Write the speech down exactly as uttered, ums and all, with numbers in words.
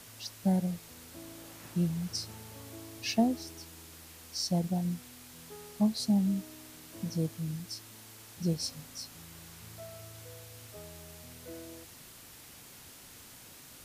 cztery, pięć, sześć, siedem, osiem, dziewięć, dziesięć.